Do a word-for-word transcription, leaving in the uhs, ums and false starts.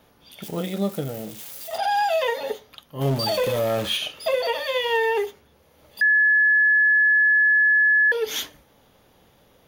What are you looking at? Oh my gosh.